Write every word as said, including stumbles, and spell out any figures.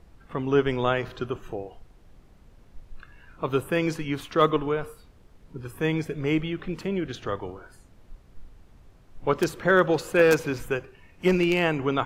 from living life to the full. Of the things that you've struggled with, with the things that maybe you continue to struggle with. What this parable says is that in the end, when the